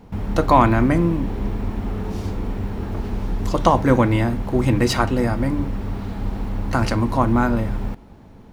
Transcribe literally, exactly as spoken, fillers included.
แต่ก่อนนะแม่งเขาตอบเร็วกว่านี้กูเห็นได้ชัดเลยอะแม่งต่างจากเมื่อก่อนมากเลยอะ